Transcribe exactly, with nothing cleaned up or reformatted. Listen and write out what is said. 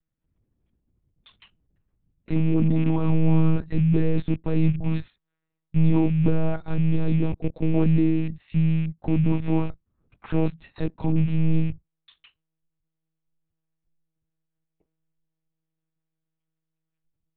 èwo nínú àwọn ẹgbẹ́ Super Eagles ni ó gba àmì ayò àkọ́kọ́ wọlé sí Côte d'Ivoire Trust Ekong ní